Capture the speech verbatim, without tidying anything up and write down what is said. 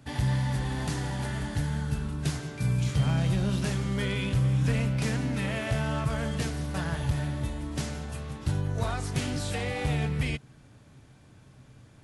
Try as they may, they can never define what's been said.